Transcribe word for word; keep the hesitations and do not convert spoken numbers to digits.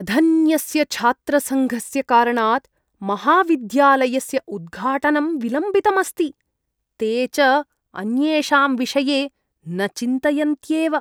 धन्यस्य छात्रसङ्घस्य कारणात् महाविद्यालयस्य उद्घाटनं विलम्बितम् अस्ति, ते च अन्येषां विषये न चिन्तयन्त्येव।